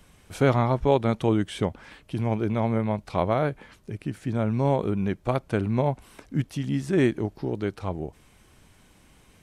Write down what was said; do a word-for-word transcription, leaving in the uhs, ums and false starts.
faire un rapport d'introduction qui demande énormément de travail et qui finalement euh, n'est pas tellement utilisé au cours des travaux.